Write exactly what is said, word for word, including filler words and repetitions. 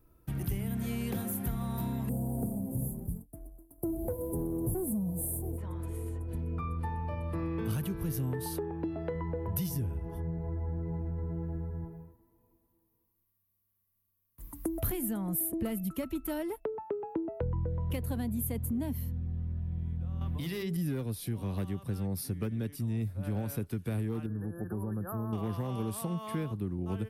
Le dernier instant. Radio Présence, dix heures. Présence, place du Capitole, quatre-vingt-dix-sept neuf. Il est dix heures sur Radio Présence. Bonne matinée. Durant cette période, nous vous proposons maintenant de rejoindre le sanctuaire de Lourdes